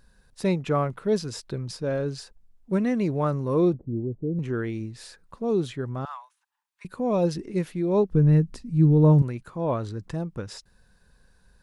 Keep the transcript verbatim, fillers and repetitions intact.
Saint John Chrysostom says, "When any one loads you with injuries, close your mouth, because if you open it you will only cause a tempest."